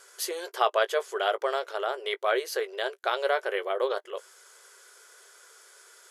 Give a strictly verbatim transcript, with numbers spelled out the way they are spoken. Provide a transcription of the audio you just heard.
सिंह थापाच्या फुडारपणाखाला नेपाळी सैन्यान कांगराक रेवाडो घातलो.